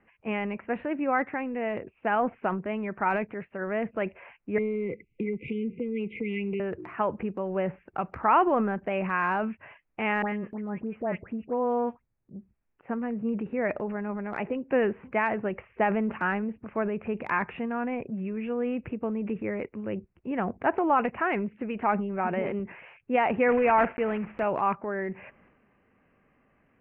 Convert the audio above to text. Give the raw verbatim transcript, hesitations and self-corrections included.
And especially if you are trying to sell something, your product or service, like you're you're constantly trying to help people with a problem that they have. And, and like you said, people sometimes need to hear it over and over and over. I think the stat is like seven times before they take action on it. Usually people need to hear it, like, you know, that's a lot of times to be talking about it. And yeah, here we are feeling so awkward.